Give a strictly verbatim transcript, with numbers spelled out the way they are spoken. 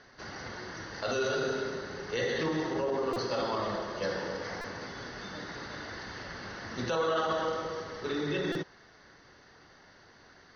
അത് ഏറ്റവും കുറവുള്ള സ്ഥലമാണ് കേരളം. ഇത്തവണ ഒരു ഇന്ത്യൻ